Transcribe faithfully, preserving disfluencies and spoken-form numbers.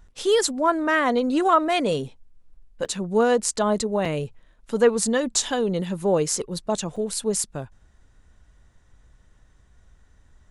He is one man and you are many." But her words died away, for there was no tone in her voice, it was but a hoarse whisper.